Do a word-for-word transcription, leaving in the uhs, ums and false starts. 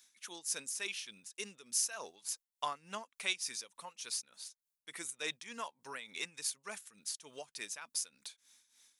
actual sensations in themselves are not cases of consciousness, because they do not bring in this reference to what is absent.